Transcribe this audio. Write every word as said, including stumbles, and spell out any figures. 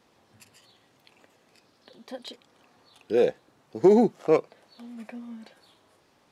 Don't touch it. Yeah. Ooh, oh. Oh my god.